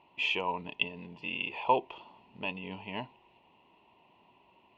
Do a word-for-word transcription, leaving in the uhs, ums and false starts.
shown in the help menu here.